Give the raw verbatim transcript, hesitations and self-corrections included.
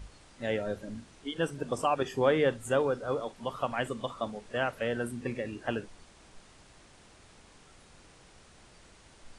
ايوه يا فندم. في ناس بتبقى صعب شويه تزود او او تضخم، عايزه تضخم وبتاع، فهي لازم تلجأ للحاله دي.